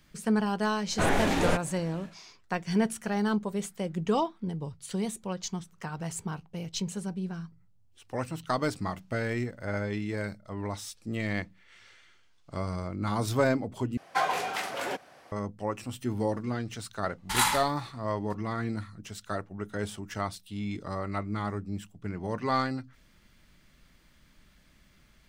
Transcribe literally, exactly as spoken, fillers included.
Jsem ráda, že jste dorazil. Tak hned z kraje nám povězte, kdo nebo co je společnost K B SmartPay a čím se zabývá? Společnost K B SmartPay je vlastně uh, názvem obchodní společnosti Worldline Česká republika. Uh, Worldline Česká republika je součástí uh, nadnárodní skupiny Worldline.